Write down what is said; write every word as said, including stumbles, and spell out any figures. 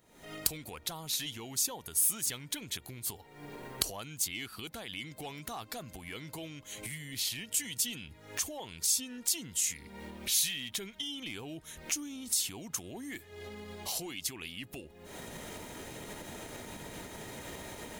通过扎实有效的思想政治工作，团结和带领广大干部员工与时俱进、创新进取、势争一流、追求卓越，绘就了一部